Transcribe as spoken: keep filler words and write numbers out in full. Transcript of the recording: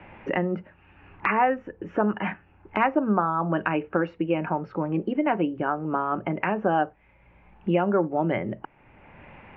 And as some, as a mom, when I first began homeschooling, and even as a young mom and as a younger woman,